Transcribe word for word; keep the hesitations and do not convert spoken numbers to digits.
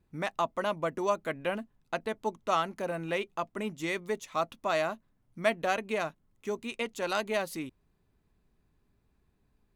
ਮੈਂ ਆਪਣਾ ਬਟੂਆ ਕੱਢਣ ਅਤੇ ਭੁਗਤਾਨ ਕਰਨ ਲਈ ਆਪਣੀ ਜੇਬ ਵਿੱਚ ਹੱਥ ਪਾਇਆ। ਮੈਂ ਡਰ ਗਿਆ ਕਿਉਂਕਿ ਇਹ ਚਲਾ ਗਿਆ ਸੀ।